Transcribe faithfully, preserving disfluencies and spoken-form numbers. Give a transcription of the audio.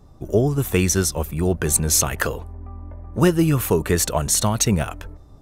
all the phases of your business cycle. Whether you're focused on starting up,